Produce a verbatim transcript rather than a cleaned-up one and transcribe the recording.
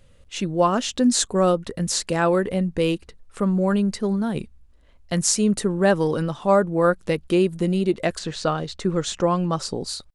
She washed and scrubbed and scoured and baked from morning till night, and seemed to revel in the hard work that gave the needed exercise to her strong muscles.